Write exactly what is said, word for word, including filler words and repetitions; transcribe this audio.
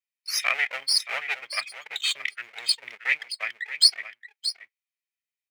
Sally owns one hundred of Action and is on the brink of bankruptcy.